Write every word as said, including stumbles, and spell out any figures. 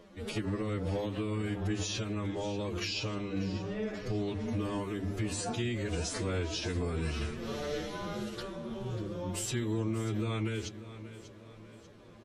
Veliki broj bodovi bit će nam olakšan put na olimpijske igre sledeće godine. Sigurno je da neće